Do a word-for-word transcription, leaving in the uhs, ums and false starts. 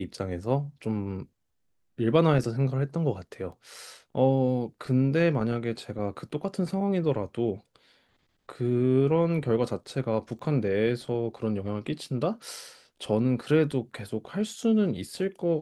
입장에서 좀 일반화해서 생각을 했던 것 같아요. 어, 근데 만약에 제가 그 똑같은 상황이더라도 그런 결과 자체가 북한 내에서 그런 영향을 끼친다? 저는 그래도 계속 할 수는 있을 것